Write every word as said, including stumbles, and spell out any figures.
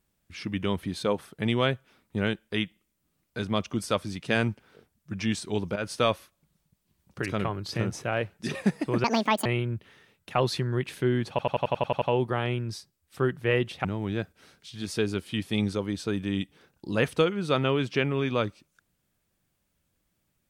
you should be doing for yourself anyway. You know, eat as much good stuff as you can, reduce all the bad stuff. Pretty common of, sense, kind of, eh? So was that protein, calcium-rich foods, whole, whole, whole grains, fruit, veg. No, yeah. She just says a few things. Obviously, the leftovers I know is generally like